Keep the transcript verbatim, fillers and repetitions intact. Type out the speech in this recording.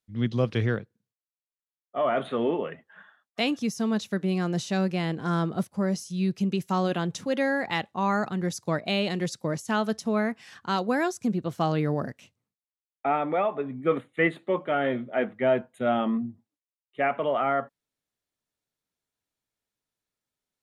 we'd love to hear it. Oh, absolutely. Thank you so much for being on the show again. Um, of course, you can be followed on Twitter at R underscore A underscore Salvatore. Uh, where else can people follow your work? Um, well, go to Facebook. I've, I've got um, capital R